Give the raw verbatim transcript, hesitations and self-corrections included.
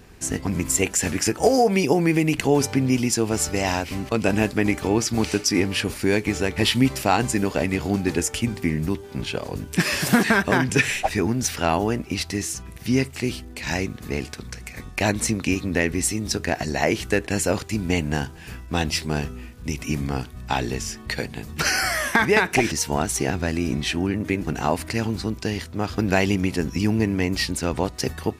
Und mit sechs habe ich gesagt, Omi, Omi, wenn ich groß bin, will ich sowas werden. Und dann hat meine Großmutter zu ihrem Chauffeur gesagt, Herr Schmidt, fahren Sie noch eine Runde, das Kind will Nutten schauen. Und für uns Frauen ist das wirklich kein Weltuntergang. Ganz im Gegenteil, wir sind sogar erleichtert, dass auch die Männer manchmal nicht immer alles können. Wirklich. Das weiß ich auch, weil ich in Schulen bin und Aufklärungsunterricht mache und weil ich mit jungen Menschen so eine WhatsApp-Gruppe